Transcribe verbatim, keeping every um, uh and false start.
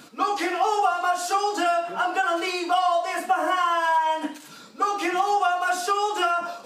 Looking over my shoulder, I'm gonna leave all this behind. Looking over my shoulder.